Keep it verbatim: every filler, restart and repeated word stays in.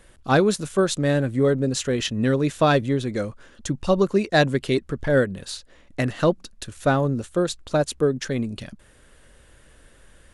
I was the first man of your administration nearly five years ago to publicly advocate preparedness and helped to found the first Plattsburgh training camp.